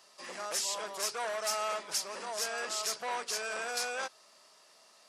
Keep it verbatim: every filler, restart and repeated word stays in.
عشق تو دارم عشق پاکه